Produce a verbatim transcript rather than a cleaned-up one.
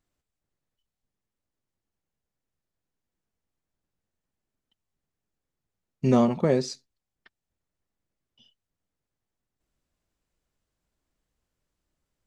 Não, não conheço.